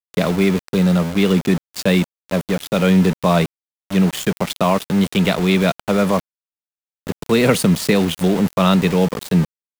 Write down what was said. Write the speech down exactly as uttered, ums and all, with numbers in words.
get away with playing in a really good side if you're surrounded by, you know, superstars, and you can get away with it. However, the players themselves voting for Andy Robertson